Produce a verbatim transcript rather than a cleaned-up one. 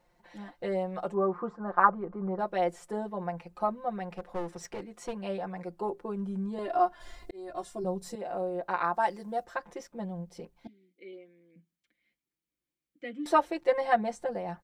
Ja. Øhm, og du har jo fuldstændig ret i, at det netop er et sted, hvor man kan komme, og man kan prøve forskellige ting af, og man kan gå på en linje, og øh, også få lov til at, øh, at arbejde lidt mere praktisk med nogle ting. Mm. Øhm, da du så fik denne her mesterlærer,